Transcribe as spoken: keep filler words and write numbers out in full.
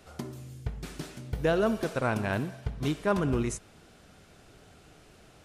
Dalam keterangan, Mika menulis,